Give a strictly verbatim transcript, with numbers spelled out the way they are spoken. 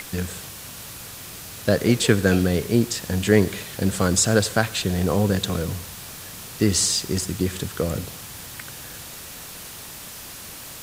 that each of them may eat and drink and find satisfaction in all their toil. This is the gift of God.